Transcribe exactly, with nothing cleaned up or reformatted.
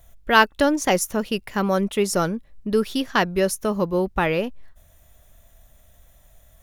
প্ৰাক্তন স্বাস্থ্য শিক্ষা মন্ত্ৰীজন দোষী সাব্যস্ত হবও পাৰে